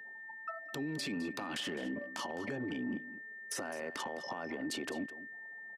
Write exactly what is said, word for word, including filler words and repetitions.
东晋大诗人陶渊明在《桃花源记》中